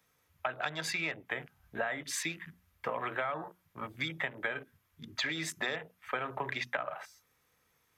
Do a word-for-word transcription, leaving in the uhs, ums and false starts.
Al año siguiente, Leipzig, Torgau, Wittenberg y Dresde fueron conquistadas.